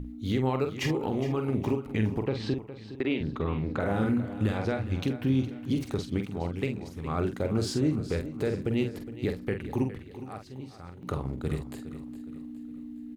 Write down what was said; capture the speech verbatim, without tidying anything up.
یہ ماڈل چھُ عموٗمن گروپ انپٹس سۭتۍ ٹرین کٲم کران لہذا ہیٚکِو تُہۍ یِتھ قٕسمٕکۍ ماڈلنگ استعمال کرنہٕ سۭتۍ بہتر بٔنِتھ یتھ پٮ۪ٹھ گروپ آسٲنی سان کٲم کٔرِتھ